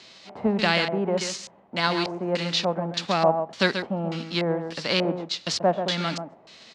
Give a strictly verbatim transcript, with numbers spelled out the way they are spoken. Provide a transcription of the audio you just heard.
two, diabetes. Now we see it in children twelve, thirteen years of age, especially amongst